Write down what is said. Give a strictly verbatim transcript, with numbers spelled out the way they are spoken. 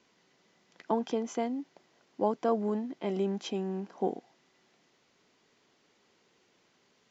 Ong Keng Sen, Walter Woon and Lim Cheng Hoe